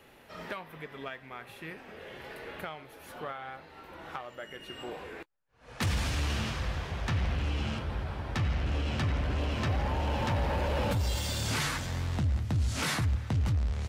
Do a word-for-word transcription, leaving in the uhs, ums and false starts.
Don't forget to like my shit, comment, subscribe, holla back at your boy.